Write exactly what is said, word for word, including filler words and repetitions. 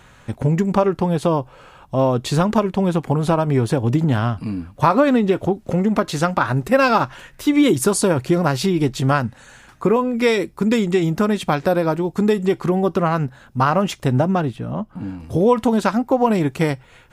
공중파를 통해서 어, 지상파를 통해서 보는 사람이 요새 어딨냐. 음. 과거에는 이제 고, 공중파, 지상파 안테나가 티비에 있었어요. 기억나시겠지만. 그런 게, 근데 이제 인터넷이 발달해가지고, 근데 이제 그런 것들은 한 만 원씩 된단 말이죠. 음. 그걸 통해서 한꺼번에 이렇게